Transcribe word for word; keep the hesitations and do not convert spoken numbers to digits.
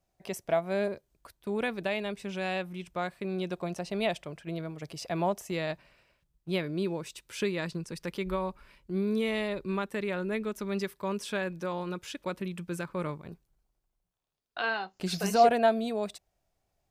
takie sprawy, które wydaje nam się, że w liczbach nie do końca się mieszczą. Czyli nie wiem, może jakieś emocje, nie wiem, miłość, przyjaźń, coś takiego niematerialnego, co będzie w kontrze do na przykład liczby zachorowań. A, jakieś w sensie... wzory na miłość.